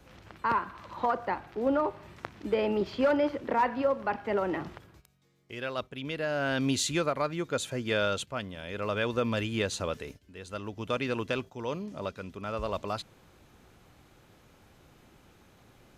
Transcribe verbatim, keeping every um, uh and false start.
A J uno de Emisiones Ràdio Barcelona. Era la primera emissió de ràdio que es feia a Espanya. Era la veu de Maria Sabater. Des del locutori de l'Hotel Colón, a la cantonada de la plaça